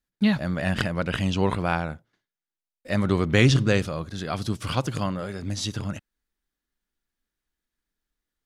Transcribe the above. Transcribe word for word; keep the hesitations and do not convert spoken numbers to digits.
Ja. En, en waar er geen zorgen waren. En waardoor we bezig bleven ook. Dus af en toe vergat ik gewoon, dat mensen zitten gewoon echt